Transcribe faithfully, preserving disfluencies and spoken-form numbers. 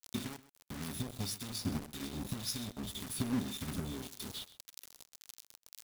Realizó gestos ante iniciarse la construcción del centro de eventos.